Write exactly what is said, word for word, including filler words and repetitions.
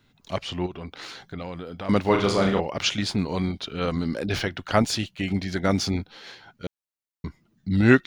Absolut und genau, d damit wollte ich das eigentlich auch abschließen und, ähm, im Endeffekt, du kannst dich gegen diese ganzen, äh,